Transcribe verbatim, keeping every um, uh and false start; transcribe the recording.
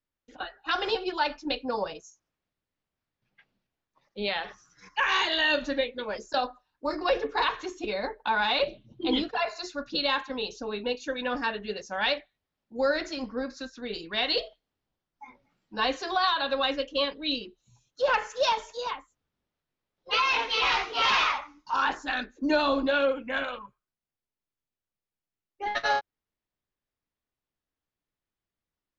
Fun. How many of you like to make noise? Yes. I love to make noise. So we're going to practice here, all right? And you guys just repeat after me so we make sure we know how to do this, all right? Words in groups of three. Ready? Nice and loud, otherwise I can't read. Yes, yes, yes. Yes, yes, yes. Awesome. No, no, no. No.